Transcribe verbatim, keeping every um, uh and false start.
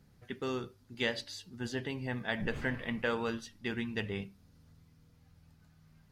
multiple guests visiting him at different intervals during the day.